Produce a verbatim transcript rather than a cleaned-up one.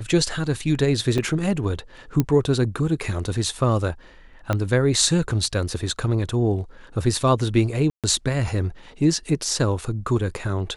I've just had a few days' visit from Edward, who brought us a good account of his father, and the very circumstance of his coming at all, of his father's being able to spare him, is itself a good account.